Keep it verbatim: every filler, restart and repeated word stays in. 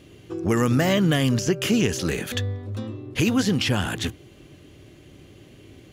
where a man named Zacchaeus lived. He was in charge of